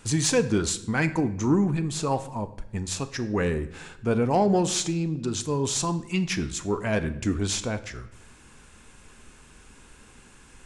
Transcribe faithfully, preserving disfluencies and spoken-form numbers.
As he said this, Mankell drew himself up in such a way that it almost seemed as though some inches were added to his stature.